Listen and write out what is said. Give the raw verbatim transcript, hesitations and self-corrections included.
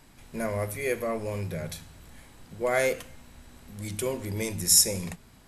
Now, have you ever wondered why we don't remain the same?